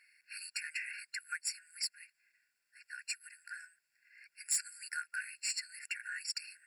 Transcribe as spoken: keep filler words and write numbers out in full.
He turned her head towards him, whispered, "I thought you wouldn't come," and suddenly got courage to lift her eyes to him.